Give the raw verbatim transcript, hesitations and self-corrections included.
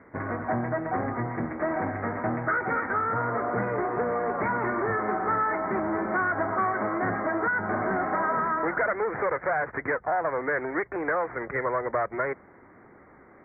We've got to move sort of fast to get all of them in. Ricky Nelson came along about night.